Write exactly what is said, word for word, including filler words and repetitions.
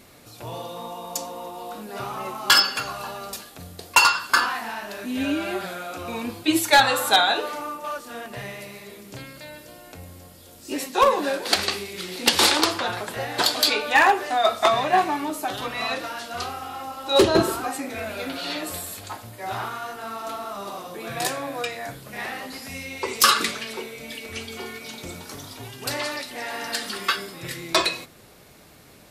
Y un pizca de sal. Y es todo, ¿verdad? Ok, ya uh, ahora vamos a poner todos los ingredientes acá. Primero voy a ponerlos.